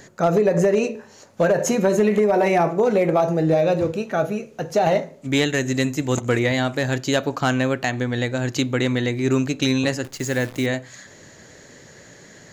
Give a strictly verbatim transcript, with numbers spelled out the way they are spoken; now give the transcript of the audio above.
काफ़ी लग्जरी और अच्छी फैसिलिटी वाला ही आपको लेट बाथ मिल जाएगा, जो कि काफ़ी अच्छा है। बीएल रेजिडेंसी बहुत बढ़िया है, यहाँ पे हर चीज़ आपको खाने वो टाइम पे मिलेगा, हर चीज़ बढ़िया मिलेगी, रूम की क्लीननेस अच्छी से रहती है।